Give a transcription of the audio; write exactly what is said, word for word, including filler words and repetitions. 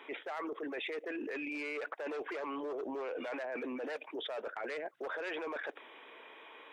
يستعملوا في المشاتل اللي اقتنوا فيها معناها من منابت مصادق عليها، وخرجنا ما